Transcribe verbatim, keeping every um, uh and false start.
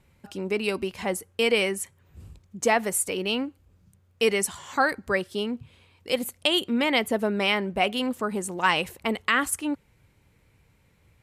fucking video because it is devastating. It is heartbreaking. It is eight minutes of a man begging for his life and asking